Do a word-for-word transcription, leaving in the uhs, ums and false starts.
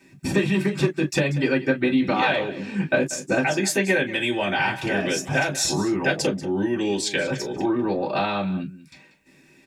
They didn't even get the ten, like the mini buy. Yeah. That's that's. At least they get a mini one after, yes, but that's, that's brutal. That's a brutal schedule. That's brutal. Um,